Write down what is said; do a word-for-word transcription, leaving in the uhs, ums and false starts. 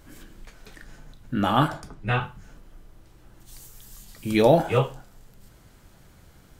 ななよよ